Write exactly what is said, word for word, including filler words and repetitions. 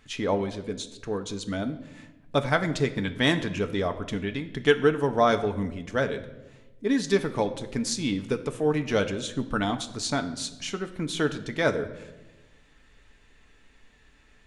she always evinced towards his men, of having taken advantage of the opportunity to get rid of a rival whom he dreaded, it is difficult to conceive that the forty judges who pronounced the sentence should have concerted together